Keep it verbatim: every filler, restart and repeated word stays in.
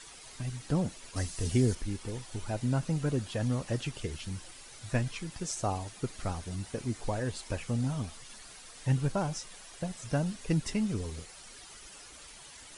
I don't like to hear people who have nothing but a general education venture to solve the problems that require special knowledge, and with us, that's done continually.